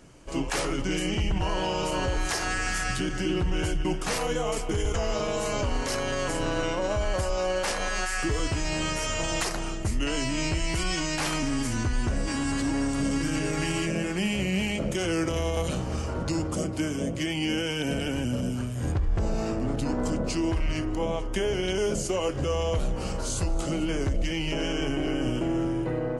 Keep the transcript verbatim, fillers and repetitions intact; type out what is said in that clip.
तू कर दे ईमान जे दिल में दुखाया तेरा कभी नहीं देनी केड़ा दुख दे गई दुख चोली पाके साडा सुख ले गई।